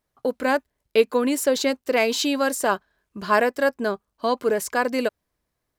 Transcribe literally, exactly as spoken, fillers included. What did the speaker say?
उपरांत एकुणीसशें त्र्यांयशीं वर्सा भारत रत्न हो पुरस्कार दिलो.